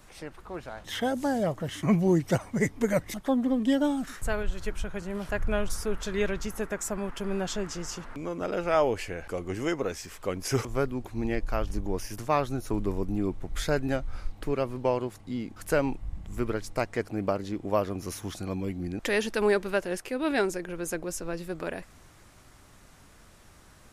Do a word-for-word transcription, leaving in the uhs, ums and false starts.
Szybko zaś. Trzeba jakoś wójta wybrać, a to drugi raz. Całe życie przechodzimy, tak nas uczyli rodzice, tak samo uczymy nasze dzieci. No należało się kogoś wybrać w końcu. Według mnie każdy głos jest ważny, co udowodniły poprzednia tura wyborów i chcę wybrać tak, jak najbardziej uważam za słuszne dla mojej gminy. Czuję, że to mój obywatelski obowiązek, żeby zagłosować w wyborach.